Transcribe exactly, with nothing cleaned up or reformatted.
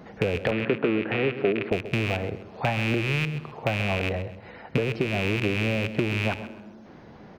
Rồi trong cái tư thế phủ phục như vậy, khoan đứng, khoan ngồi dậy, đến khi nào quý vị nghe chuông nhập